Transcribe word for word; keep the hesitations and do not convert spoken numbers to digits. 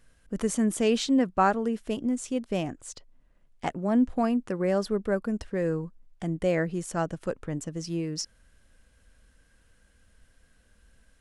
With a sensation of bodily faintness he advanced. At one point the rails were broken through, and there he saw the footprints of his ewes.